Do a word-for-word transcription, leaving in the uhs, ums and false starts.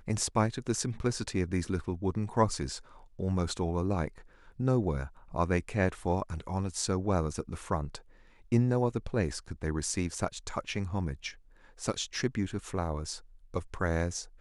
In spite of the simplicity of these little wooden crosses, almost all alike, nowhere are they cared for and honoured so well as at the front. In no other place could they receive such touching homage, such tribute of flowers, of prayers,